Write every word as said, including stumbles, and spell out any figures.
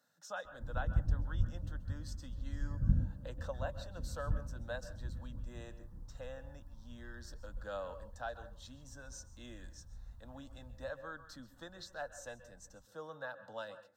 Excitement that I get to reintroduce to you a collection of sermons and messages we did ten years ago entitled Jesus Is. And we endeavored to finish that sentence, to fill in that blank